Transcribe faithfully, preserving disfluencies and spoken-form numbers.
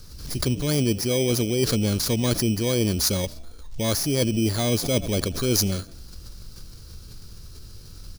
He complained that Joe was away from them so much enjoying himself, while she had to be housed up like a prisoner.